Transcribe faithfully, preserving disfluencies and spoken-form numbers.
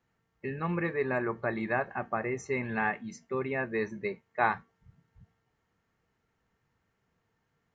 El nombre de la localidad aparece en la historia desde ca.